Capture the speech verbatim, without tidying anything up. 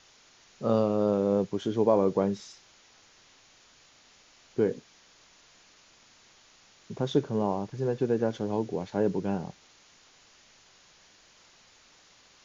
呃，不是说爸爸的关系，对，他是啃老啊，他现在就在家炒炒股啊，啥也不干啊。